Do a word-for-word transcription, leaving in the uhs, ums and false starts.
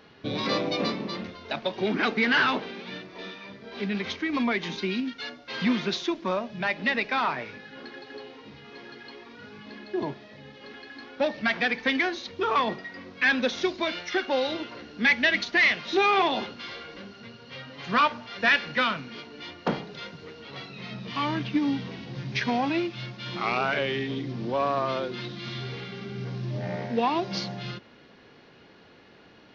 That book won't help you now. In an extreme emergency, use the super magnetic eye. No. Both magnetic fingers? No. And the super triple magnetic stance? No. Drop that gun. Aren't you Charlie? I was. Was?